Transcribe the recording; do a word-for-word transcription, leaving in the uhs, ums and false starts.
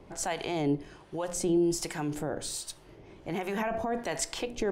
Outside in, what seems to come first? And have you had a part that's kicked your